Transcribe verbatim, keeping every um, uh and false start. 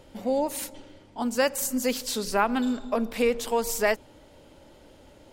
Hof und setzten sich zusammen, und Petrus setzte